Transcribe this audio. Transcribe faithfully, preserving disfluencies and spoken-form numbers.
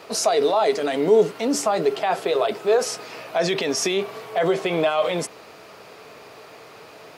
outside light and I move inside the cafe like this, as you can see, everything now inside